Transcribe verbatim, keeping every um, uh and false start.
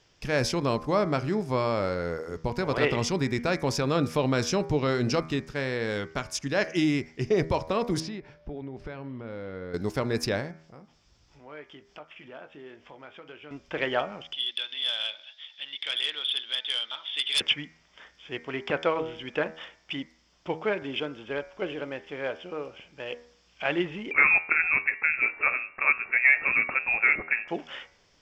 Création d'emplois. Mario va euh, porter à votre oui. attention des détails concernant une formation pour euh, une job qui est très euh, particulière et, et importante aussi pour nos fermes, euh, nos fermes laitières. Hein? Oui, qui est particulière. C'est une formation de jeunes treilleurs qui est donnée à, à Nicolet, là, c'est le vingt et un mars. C'est gratuit. C'est pour les quatorze à dix-huit ans. Puis pourquoi les jeunes diraient, pourquoi j'irais m'intéresser à ça? Bien, allez-y.